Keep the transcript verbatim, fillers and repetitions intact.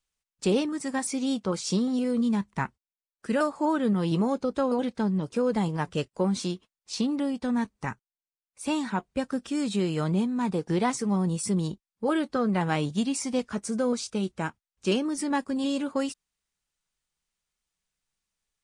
ジェームズがスリーと親友になった。クローホールの妹とウォルトンの兄弟が結婚し、親類となった。せんはっぴゃくきゅうじゅうよねんまでグラスゴーに住み、ウォルトンらはイギリスで活動していた、ジェームズ・マクニール・ホイ